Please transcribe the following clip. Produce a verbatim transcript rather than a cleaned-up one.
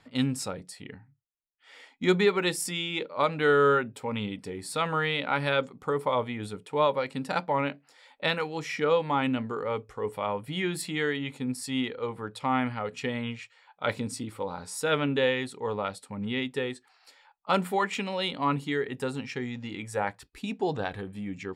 insights here. You'll be able to see under twenty-eight day summary, I have profile views of twelve. I can tap on it and it will show my number of profile views here. You can see over time how it changed. I can see for last seven days or last twenty-eight days. Unfortunately, on here, it doesn't show you the exact people that have viewed your